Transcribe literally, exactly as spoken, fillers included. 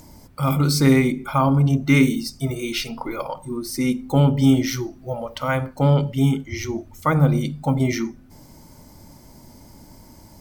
How to say how many days in Haitian Creole? You will say combien jours. One more time, combien jours. Finally, combien jours?